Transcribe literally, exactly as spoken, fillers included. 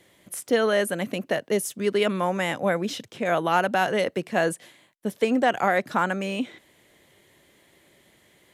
It still is, and I think that it's really a moment where we should care a lot about it, because the thing that our economy